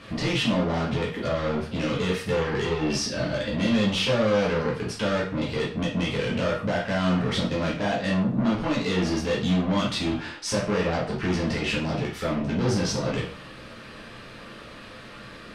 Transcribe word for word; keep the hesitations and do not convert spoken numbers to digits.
Representational logic of, you know, if there is uh, an image, show it, or if it's dark, make it make it a dark background or something like that. And my point is, is that you want to separate out the presentation logic from the business logic.